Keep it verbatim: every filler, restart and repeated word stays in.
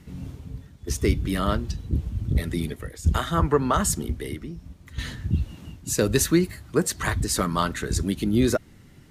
the state beyond, and the universe. Aham Brahmasmi, baby. So this week, let's practice our mantras, and we can use